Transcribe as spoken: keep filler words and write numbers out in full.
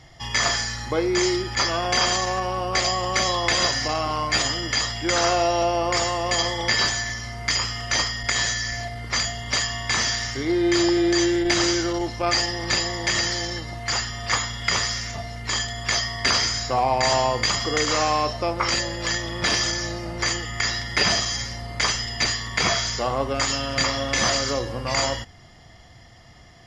साग्रजातं सहगण Raghunath